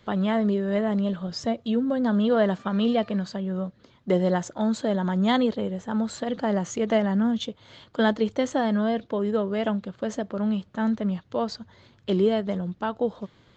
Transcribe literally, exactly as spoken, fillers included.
acompañada de mi bebé Daniel José y un buen amigo de la familia que nos ayudó desde las once de la mañana y regresamos cerca de las siete de la noche, con la tristeza de no haber podido ver, aunque fuese por un instante, a mi esposo, el líder del Ompacujo,